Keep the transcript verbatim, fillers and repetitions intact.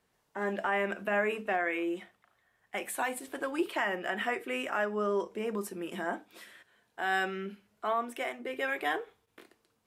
and I am very, very excited for the weekend, and hopefully I will be able to meet her. Um, arms getting bigger again.